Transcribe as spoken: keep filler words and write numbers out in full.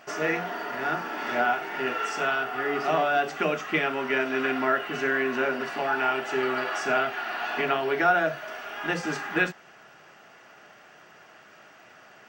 See? Yeah? Yeah, it's, uh, there you see. Oh, that's Coach Campbell getting it in. Mark Kazarian's out on the floor now, too. It's, uh, you know, we gotta, this is, this.